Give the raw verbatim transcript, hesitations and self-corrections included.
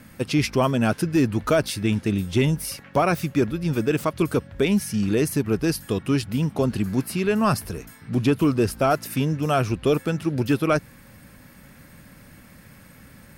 acești oameni atât de educați și de inteligenți par a fi pierdut din vedere faptul că pensiile se plătesc totuși din contribuțiile noastre, bugetul de stat fiind un ajutor pentru bugetul